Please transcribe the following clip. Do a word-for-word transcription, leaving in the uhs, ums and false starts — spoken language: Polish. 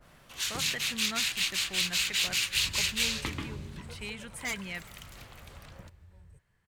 Proste czynności typu na przykład kopnięcie piłki czy jej rzucenie.